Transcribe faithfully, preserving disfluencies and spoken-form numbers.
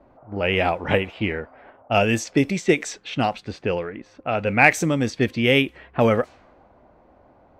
layout right here. Uh, this is fifty-six schnapps distilleries. Uh, the maximum is fifty-eight. However,